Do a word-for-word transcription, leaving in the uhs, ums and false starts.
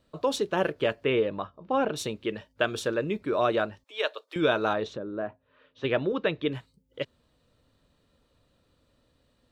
On tosi tärkeä teema, varsinkin tämmöiselle nykyajan tietotyöläiselle sekä muutenkin